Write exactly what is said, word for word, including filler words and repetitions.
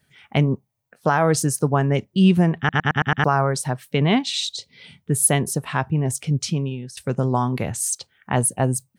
And flowers is the one that even as flowers have finished, the sense of happiness continues for the longest as, as